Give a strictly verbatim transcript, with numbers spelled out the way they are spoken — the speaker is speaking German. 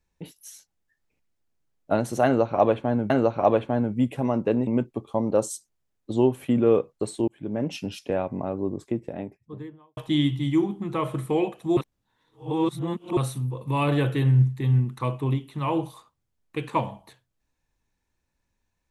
nichts, dann ist das eine Sache. Aber ich meine, eine Sache, aber ich meine, wie kann man denn nicht mitbekommen, dass so viele, dass so viele Menschen sterben? Also das geht ja eigentlich. Von denen auch die, die Juden da verfolgt wurden. Das war ja den, den Katholiken auch bekannt.